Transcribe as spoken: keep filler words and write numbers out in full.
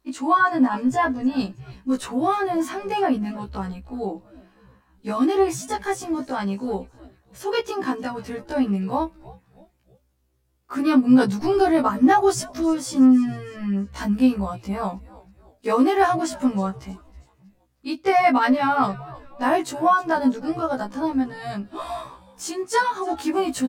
좋아하는 남자분이 뭐 좋아하는 상대가 있는 것도 아니고 연애를 시작하신 것도 아니고 소개팅 간다고 들떠있는 거? 그냥 뭔가 누군가를 만나고 싶으신 단계인 것 같아요. 연애를 하고 싶은 것 같아. 이때 만약 날 좋아한다는 누군가가 나타나면은 진짜? 하고 기분이 좋